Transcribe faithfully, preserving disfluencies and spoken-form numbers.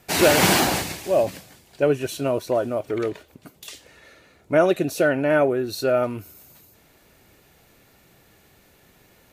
So, well, that was just snow sliding off the roof. My only concern now is um,